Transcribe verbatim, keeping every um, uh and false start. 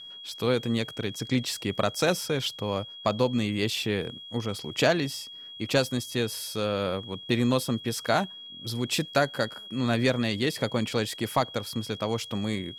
что это некоторые циклические процессы, что подобные вещи уже случались. И в частности, с вот, переносом песка звучит так, как, ну, наверное, есть какой-нибудь человеческий фактор в смысле того, что мы